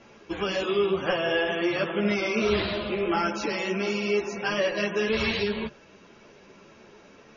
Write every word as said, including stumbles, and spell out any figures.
ظلها يا ابني ما كنت أدري